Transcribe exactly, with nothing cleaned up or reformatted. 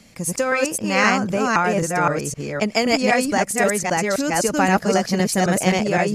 Because stories now, they are the stories here. And N P R's Black Stories, Black Truths, you'll find a collection of some of N P R's